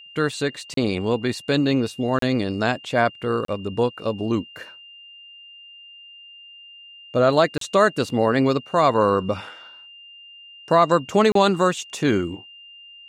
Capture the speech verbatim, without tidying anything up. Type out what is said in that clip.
chapter sixteen. We'll be spending this morning in that chapter of the book of Luke. But I'd like to start this morning with a proverb. Proverb twenty-one, verse two.